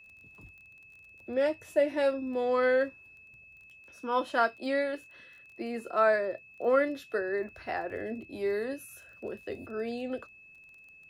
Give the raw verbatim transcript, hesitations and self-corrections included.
Next, I have more small shop ears. These are orange bird patterned ears with a green.